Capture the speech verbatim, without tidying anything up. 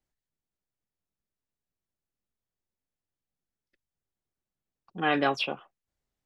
Ouais, bien sûr.